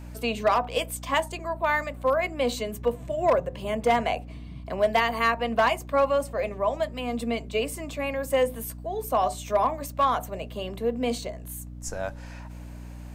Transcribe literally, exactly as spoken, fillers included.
University dropped its testing requirement for admissions before the pandemic. And when that happened, Vice Provost for Enrollment Management Jason Trainer says the school saw a strong response when it came to admissions. It's a